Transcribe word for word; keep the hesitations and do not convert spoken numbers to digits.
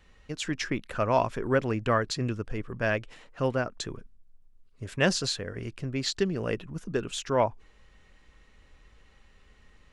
its retreat cut off, it readily darts into the paper bag held out to it. If necessary, it can be stimulated with a bit of straw.